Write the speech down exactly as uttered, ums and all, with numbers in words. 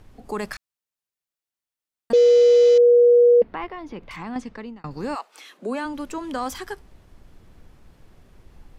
목걸이 빨간색 다양한 색깔이 나오고요. 모양도 좀 더 사각